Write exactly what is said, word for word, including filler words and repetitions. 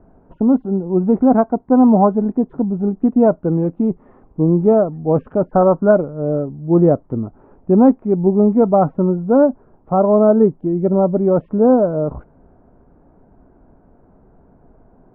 Qishimiz o'zbeklar haqiqatan ham muhojirlikka chiqib buzilib ketyaptimi yoki bunga boshqa sabablar bo'lyaptimi? Demak, bugungi bahsimizda farg'onalik yigirma bir yoshli